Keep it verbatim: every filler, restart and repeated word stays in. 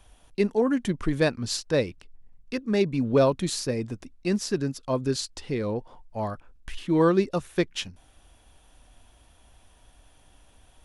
In order to prevent mistake, it may be well to say that the incidents of this tale are purely a fiction.